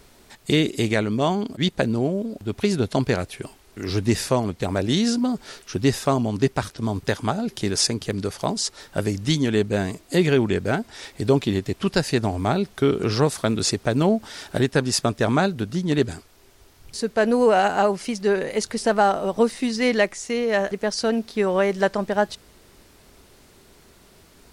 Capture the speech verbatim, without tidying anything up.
et également huit panneaux de prise de température. Je défends le thermalisme, je défends mon département thermal, qui est le cinquième de France, avec Digne-les-Bains et Gréoux-les-Bains. Et donc, il était tout à fait normal que j'offre un de ces panneaux à l'établissement thermal de Digne-les-Bains. Ce panneau a, a office de... Est-ce que ça va refuser l'accès à des personnes qui auraient de la température ?